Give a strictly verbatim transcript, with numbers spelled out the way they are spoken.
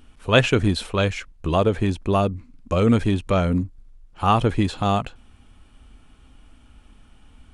flesh of his flesh, blood of his blood, bone of his bone, heart of his heart,